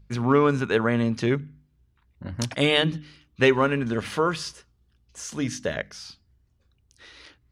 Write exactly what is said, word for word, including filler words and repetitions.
these ruins that they ran into, mm-hmm. and they run into their first sleestacks.